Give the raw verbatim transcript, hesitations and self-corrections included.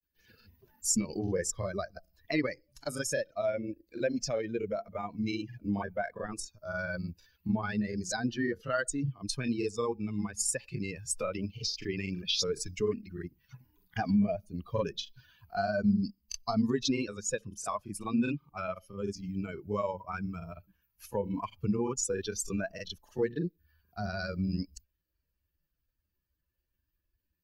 It's not always quite like that. Anyway, as I said, um, let me tell you a little bit about me and my background. Um, my name is Andrew O'Flaherty. I'm twenty years old and I'm in my second year studying history and English, so it's a joint degree at Merton College. Um, I'm originally, as I said, from South East London. Uh, for those of you who know it well, I'm uh, from Upper North, so just on the edge of Croydon. Um,